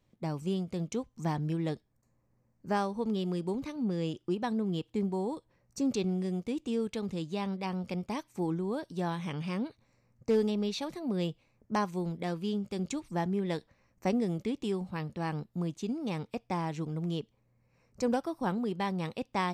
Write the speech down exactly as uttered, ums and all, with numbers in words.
Đào Viên, Tân Trúc và Miêu Lực. Vào hôm ngày mười bốn tháng mười, Ủy ban Nông nghiệp tuyên bố chương trình ngừng tưới tiêu trong thời gian đang canh tác vụ lúa do hạn hán. Từ ngày mười sáu tháng mười, ba vùng Đào Viên, Tân Trúc và Miêu Lực phải ngừng tưới tiêu hoàn toàn mười chín nghìn hectare ruộng nông nghiệp. Trong đó có khoảng mười ba nghìn hectare